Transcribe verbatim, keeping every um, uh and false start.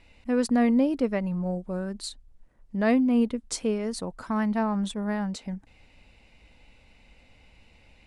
There was no need of any more words, no need of tears or kind arms around him.